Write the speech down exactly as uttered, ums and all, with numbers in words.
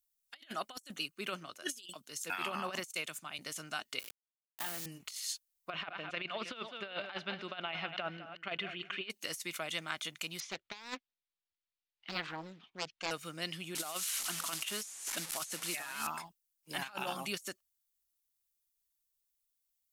I don't know, possibly. We don't know this, obviously. We don't know what his state of mind is on that day. And what happens. I mean, also, the, as Bantuba and I have done, try to recreate this, we try to imagine, can you sit there in a room with the woman who you love, unconscious and possibly yeah. dying? Yeah. And how long do you sit